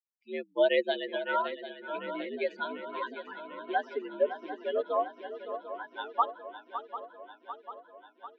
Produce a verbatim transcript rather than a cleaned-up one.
बरे जाले जाले सिलिंडर केलो तो